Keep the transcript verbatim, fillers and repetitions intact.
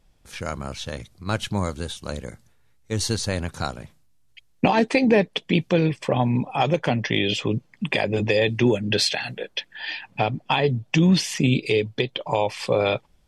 Sharm el-Sheikh. Much more of this later. Here's Hussein Akali. No, I think that people from other countries who gather there do understand it. Um, I do see a bit of uh,